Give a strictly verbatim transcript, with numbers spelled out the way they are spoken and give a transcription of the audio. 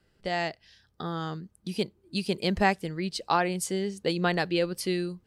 that um, you can you can impact and reach audiences that you might not be able to